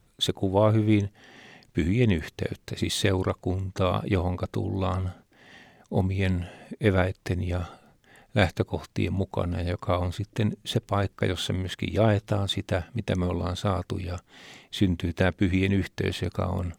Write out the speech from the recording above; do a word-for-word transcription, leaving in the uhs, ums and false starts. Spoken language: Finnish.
se kuvaa hyvin pyhien yhteyttä, siis seurakuntaa, johonka tullaan omien eväitten ja lähtökohtien mukana, joka on sitten se paikka, jossa myöskin jaetaan sitä, mitä me ollaan saatu, ja syntyy tämä pyhien yhteys, joka on